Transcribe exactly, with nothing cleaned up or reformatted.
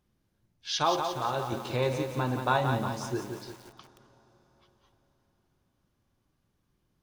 Schaut mal, wie käsig meine Beine noch sind.